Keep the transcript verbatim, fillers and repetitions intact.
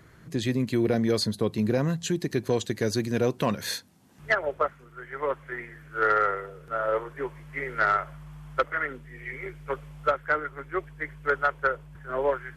Тежи един килограм и осемстотин грама. Чуйте какво ще казва генерал Тонев. Няма опасност за живота и за на родилките и на съпременните жени. Да, казах родилките, тъй като едната се наложи